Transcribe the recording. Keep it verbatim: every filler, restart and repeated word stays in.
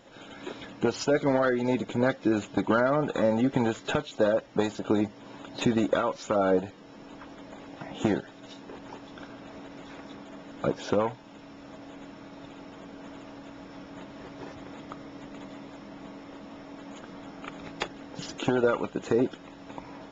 The second wire you need to connect is the ground, and you can just touch that basically to the outside here, like so. Secure that with the tape.